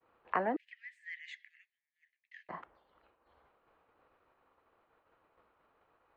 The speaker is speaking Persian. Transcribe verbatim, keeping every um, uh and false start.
الان دیگه من زرش پلو میدادم.